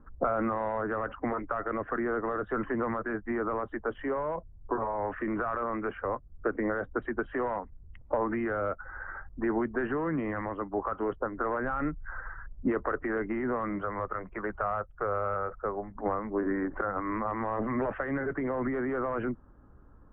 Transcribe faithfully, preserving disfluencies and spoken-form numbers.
Eh, no, ja vaig comentar que no faria declaracions fins al mateix dia de la citació, però fins ara, doncs això, que tinc aquesta citació el dia divuit de juny i amb els advocats ho estem treballant, i a partir d'aquí, doncs, amb la tranquil·litat que, que bueno, vull dir, amb, amb la feina que tinc el dia a dia de l'Ajuntament,